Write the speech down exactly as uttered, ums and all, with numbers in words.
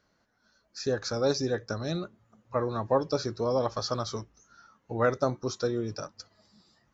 S'hi accedeix directament per una porta situada a la façana sud, oberta amb posterioritat.